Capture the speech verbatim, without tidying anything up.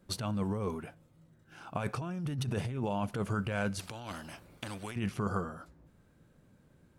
down the road. I climbed into the hayloft of her dad's barn and waited for her.